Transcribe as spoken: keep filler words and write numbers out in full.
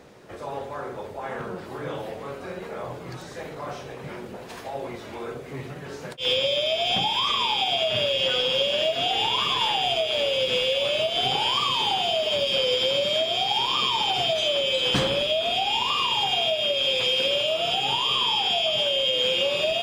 It's all part of a fire drill, but uh, you know, use the same caution that you always would.